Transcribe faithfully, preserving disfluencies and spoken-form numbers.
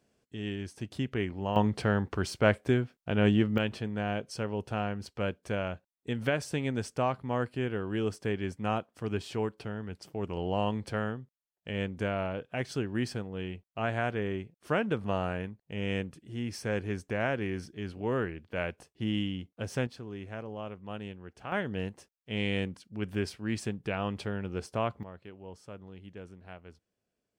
is to keep a long-term perspective. I know you've mentioned that several times, but uh, investing in the stock market or real estate is not for the short term, it's for the long term. And uh, actually recently I had a friend of mine, and he said his dad is is worried that he essentially had a lot of money in retirement, and with this recent downturn of the stock market, well, suddenly he doesn't have as